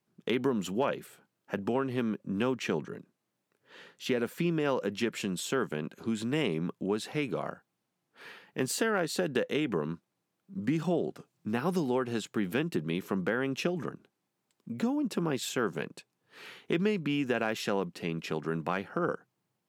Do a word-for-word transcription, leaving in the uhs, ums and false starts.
Abram's wife, had borne him no children. She had a female Egyptian servant whose name was Hagar. And Sarai said to Abram, "Behold, now the Lord has prevented me from bearing children. Go into my servant. It may be that I shall obtain children by her."